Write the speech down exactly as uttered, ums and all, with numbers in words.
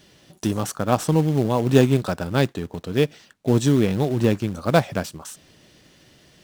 っていますから、その部分は売上原価ではないということで、ごじゅうえんを売上原価から減らします。